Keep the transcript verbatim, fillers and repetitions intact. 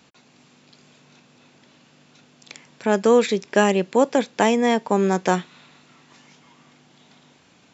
продолжить гарри поттер тайная комната